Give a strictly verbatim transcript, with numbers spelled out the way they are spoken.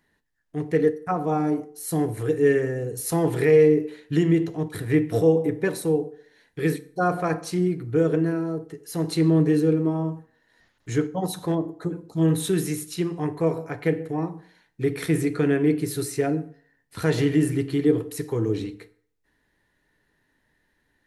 en télétravail, sans vrai, euh, sans vraie limite entre vie pro et perso. Résultat, fatigue, burn-out, sentiment d'isolement. Je pense qu'on que- qu'on sous-estime encore à quel point les crises économiques et sociales fragilisent l'équilibre psychologique.